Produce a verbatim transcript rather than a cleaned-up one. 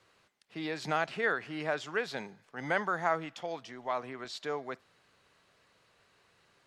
He is not here. He has risen. Remember how he told you while he was still with